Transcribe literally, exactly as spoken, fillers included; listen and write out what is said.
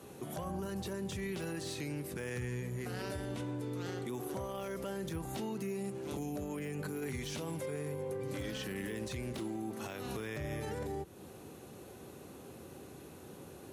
慌乱占据了心扉，有花儿伴着蝴蝶，无言可以双飞，夜深人静独徘徊。